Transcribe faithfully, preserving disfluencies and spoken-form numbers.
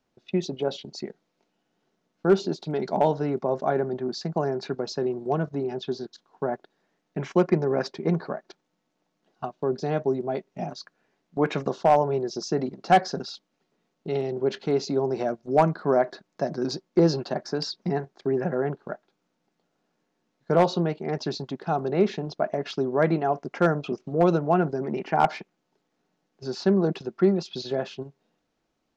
A few suggestions here. First is to make all of the above item into a single answer by setting one of the answers as correct and flipping the rest to incorrect. Uh, for example, you might ask, which of the following is a city in Texas? In which case you only have one correct that is, is in Texas and three that are incorrect. You could also make answers into combinations by actually writing out the terms with more than one of them in each option. This is similar to the previous suggestion,